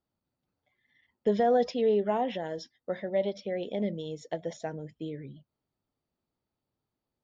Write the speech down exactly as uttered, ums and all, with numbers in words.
The Velattiri Rajas were hereditary enemies of the Samoothiri.